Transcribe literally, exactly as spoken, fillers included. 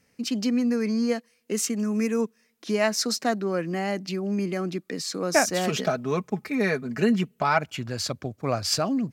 a gente diminuiria esse número que é assustador, né? De um milhão de pessoas É cegas. assustador porque grande parte dessa população não